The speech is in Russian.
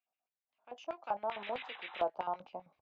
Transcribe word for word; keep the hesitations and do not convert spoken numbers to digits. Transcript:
хочу канал мультики про танки